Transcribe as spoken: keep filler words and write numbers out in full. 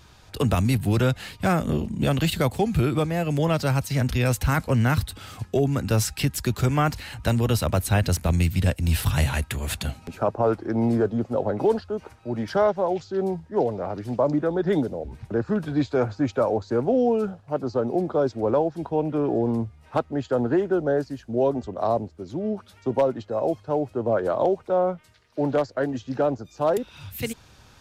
Und Bambi wurde ja, ja ein richtiger Kumpel. Über mehrere Monate hat sich Andreas Tag und Nacht um das Kitz gekümmert. Dann wurde es aber Zeit, dass Bambi wieder in die Freiheit durfte. Ich habe halt in Niederdiefen auch ein Grundstück, wo die Schafe auch sind. Ja, und da habe ich einen Bambi damit hingenommen. Der fühlte sich da, sich da auch sehr wohl, hatte seinen Umkreis, wo er laufen konnte und hat mich dann regelmäßig morgens und abends besucht. Sobald ich da auftauchte, war er auch da. Und das eigentlich die ganze Zeit.